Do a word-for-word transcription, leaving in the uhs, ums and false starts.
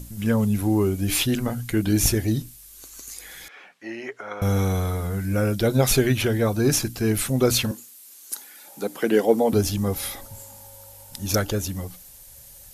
bien au niveau euh, des films que des séries. Et euh, la dernière série que j'ai regardée, c'était Fondation, d'après les romans d'Asimov, Isaac Asimov.